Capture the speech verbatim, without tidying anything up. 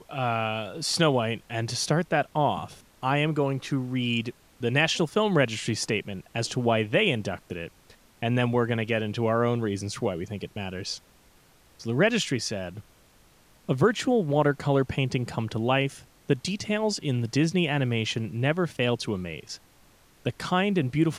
uh, Snow White, and to start that off, I am going to read the National Film Registry statement as to why they inducted it, and then we're going to get into our own reasons for why we think it matters. So the registry said, a virtual watercolor painting come to life, the details in the Disney animation never fail to amaze. The kind and beautiful